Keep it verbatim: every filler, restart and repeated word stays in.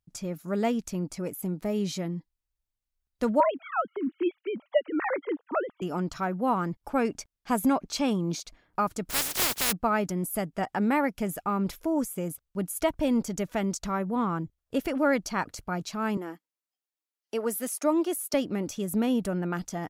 narrative relating to its invasion. The White House insisted that America's policy on Taiwan, quote, has not changed after President Biden said that America's armed forces would step in to defend Taiwan if it were attacked by China. It was the strongest statement he has made on the matter